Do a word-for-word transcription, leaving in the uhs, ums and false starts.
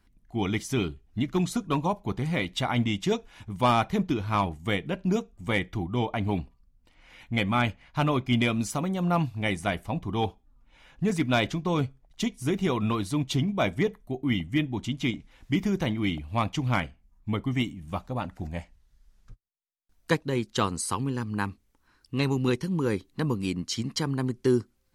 của lịch sử, những công sức đóng góp của thế hệ cha anh đi trước và thêm tự hào về đất nước, về thủ đô anh hùng. Ngày mai, Hà Nội kỷ niệm sáu mươi lăm năm ngày giải phóng thủ đô. Nhân dịp này, chúng tôi trích giới thiệu nội dung chính bài viết của Ủy viên Bộ Chính trị, Bí thư Thành ủy Hoàng Trung Hải. Mời quý vị và các bạn cùng nghe. Cách đây tròn sáu mươi lăm năm, ngày mười tháng mười năm một nghìn chín trăm năm mươi tư,